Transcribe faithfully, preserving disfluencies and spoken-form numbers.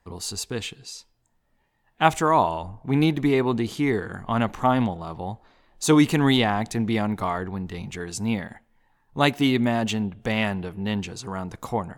a little suspicious. After all, we need to be able to hear on a primal level so we can react and be on guard when danger is near, like the imagined band of ninjas around the corner.